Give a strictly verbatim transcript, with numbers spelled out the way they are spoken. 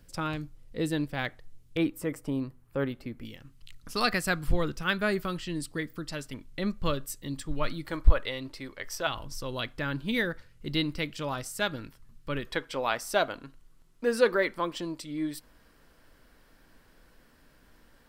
time is in fact eight sixteen thirty-two p m So like I said before, the time value function is great for testing inputs into what you can put into Excel. So like down here, it didn't take July seventh, but it took July seventh. This is a great function to use